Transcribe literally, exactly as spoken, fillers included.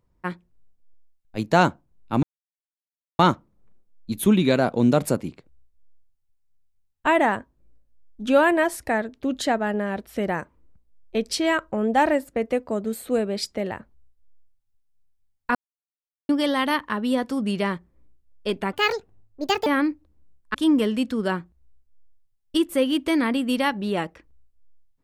Aita, ama, ama, itzuli gara hondartzatik. Ara, joan azkar dutxa bana hartzera. Etxea hondarrez beteko duzue bestela. Gelara abiatu dira, eta Karl, bitartean, akin gelditu da. Hitz egiten ari dira biak.